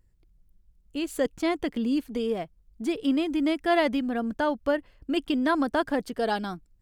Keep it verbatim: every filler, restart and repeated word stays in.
एह् सच्चैं तकलीफदेह् ऐ जे इ'नें दिनैं घरै दी मरम्मता उप्पर में किन्ना मता खर्च करा नां।